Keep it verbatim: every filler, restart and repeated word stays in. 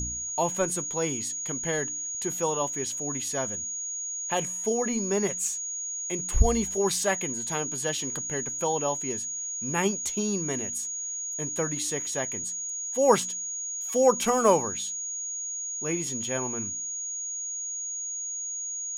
offensive plays compared to Philadelphia's forty-seven. Had forty minutes and twenty-four seconds of time of possession compared to Philadelphia's nineteen minutes and thirty-six seconds. Forced four turnovers. Ladies and gentlemen,